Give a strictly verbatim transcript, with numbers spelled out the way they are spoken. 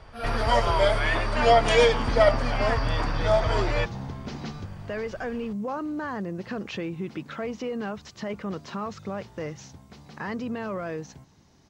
There is only one man in the country who'd be crazy enough to take on a task like this. Andy Melrose.